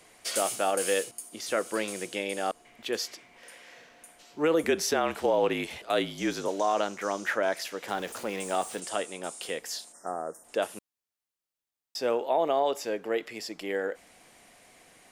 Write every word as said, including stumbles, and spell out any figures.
stuff out of it. You start bringing the gain up. Just really good sound quality. I use it a lot on drum tracks for kind of cleaning up and tightening up kicks. Uh, definitely. So all in all, it's a great piece of gear.